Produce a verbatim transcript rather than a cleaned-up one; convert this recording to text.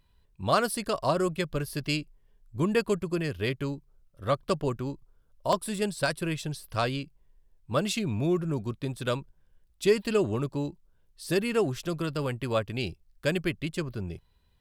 మానసిక ఆరోగ్య పరిస్థితి, గుండె కొట్టుకునే రేటు, రక్తపోటు, ఆక్సిజన్ శాచురేషన్ స్థాయి, మనిషి మూడ్ ను గుర్తించడం, చేతిలో వణుకు, శరీర ఉష్ణోగ్రత వంటి వాటిని కనిపెట్టి చెబుతుంది.